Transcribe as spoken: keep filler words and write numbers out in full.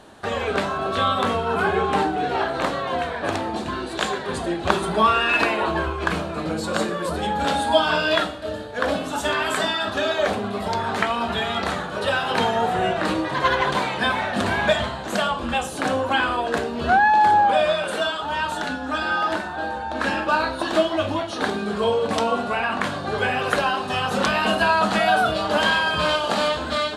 Go, go, ground.